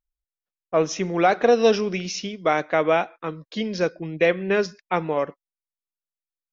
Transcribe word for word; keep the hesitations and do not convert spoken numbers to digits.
El simulacre de judici va acabar amb quinze condemnes a mort.